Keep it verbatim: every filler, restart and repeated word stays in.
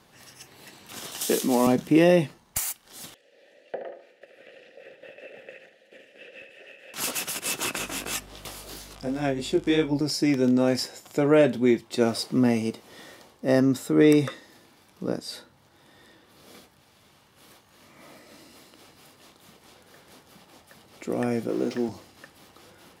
Bit more I P A. And now you should be able to see the nice thread we've just made. M three, let's drive a little